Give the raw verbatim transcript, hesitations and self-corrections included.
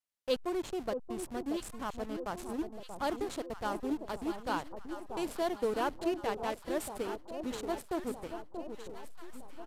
एकोणीसशे बत्तीस मध्ये स्थापनेपासून अर्धशतकाहून अधिक काळ ते सर दोराबजी टाटा ट्रस्टचे विश्वस्त होते.